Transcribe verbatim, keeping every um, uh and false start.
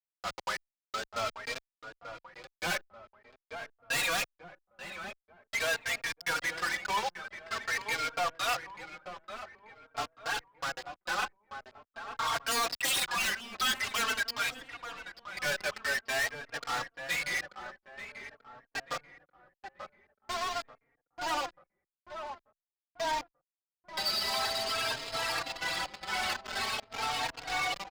Anyway, anyway, you guys think it's gonna be pretty cool? Feel free to give it a thumbs up. Give it a thumbs up. Thumbs up. Ah, no, it's getting weird. You guys have a great day. I'm Steve.